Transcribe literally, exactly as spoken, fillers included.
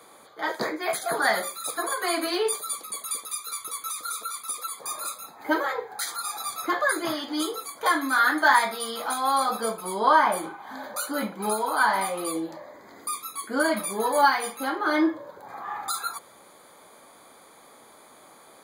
That's ridiculous. Come on, babies. Come on. Come on, baby. Come on, buddy. Oh, good boy. Good boy. Good boy. Come on.